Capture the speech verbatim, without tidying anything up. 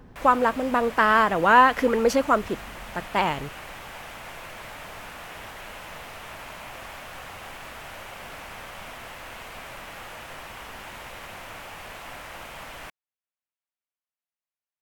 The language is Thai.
ความรักมันบังตาแต่ว่าคือมันไม่ใช่ความผิดตั๊กแตน